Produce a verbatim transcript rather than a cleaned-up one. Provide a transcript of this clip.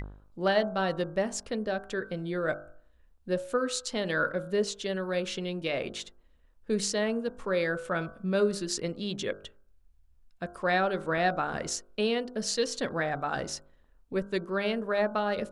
Led by the best conductor in Europe, the first tenor of this generation engaged, who sang the prayer from Moses in Egypt. A crowd of rabbis and assistant rabbis, with the grand rabbi of